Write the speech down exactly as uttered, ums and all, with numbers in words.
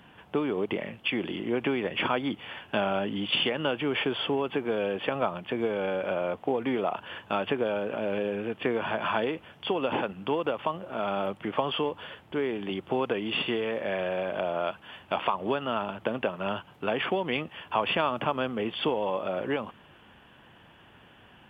都有一点距离，又都有一点差异。呃，以前呢就是说这个香港这个呃过滤了啊，这个呃这个还还做了很多的方呃，比方说对李波的一些呃呃访问啊等等呢，来说明好像他们没做呃任何。